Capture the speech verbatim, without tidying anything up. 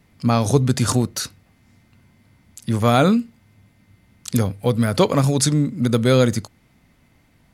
מערכות בטיחות. יובל? לא, עוד מעט. טוב, אנחנו רוצים לדבר על התיקון.